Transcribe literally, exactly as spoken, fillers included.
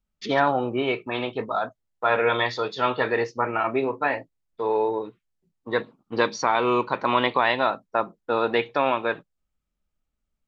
यहाँ होंगी एक महीने के बाद। पर मैं सोच रहा हूँ कि अगर इस बार ना भी हो पाए तो जब जब साल खत्म होने को आएगा तब तो देखता हूँ। अगर